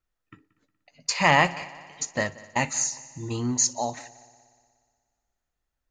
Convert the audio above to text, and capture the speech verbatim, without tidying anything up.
Attack is the best means of